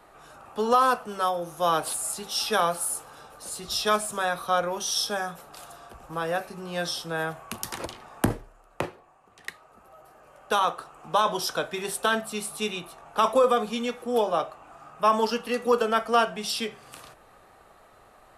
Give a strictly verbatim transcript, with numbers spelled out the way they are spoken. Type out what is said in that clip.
Платно у вас сейчас. Сейчас, моя хорошая. Моя ты нежная. Так, бабушка, перестаньте истерить. Какой вам гинеколог? Вам уже три года на кладбище